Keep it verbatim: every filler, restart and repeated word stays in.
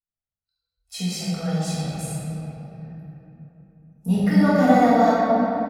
注釈は以上です。肉の体は